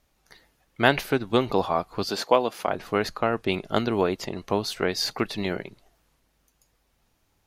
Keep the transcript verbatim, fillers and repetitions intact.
Manfred Winkelhock was disqualified for his car being underweight in post-race scrutineering.